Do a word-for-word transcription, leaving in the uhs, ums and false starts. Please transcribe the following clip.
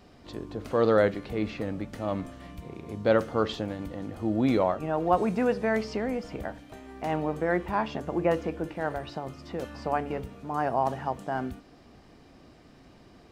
to, to further education and become a, a better person in, in who we are. You know, what we do is very serious here, and we're very passionate, but we got to take good care of ourselves too. So I give my all to help them